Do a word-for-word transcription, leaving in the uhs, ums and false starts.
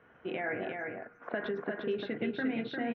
area, such as the patient information